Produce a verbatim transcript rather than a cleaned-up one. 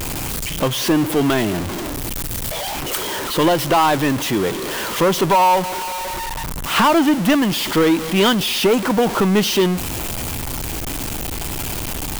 of sinful man. So let's dive into it. First of all, how does it demonstrate the unshakable commission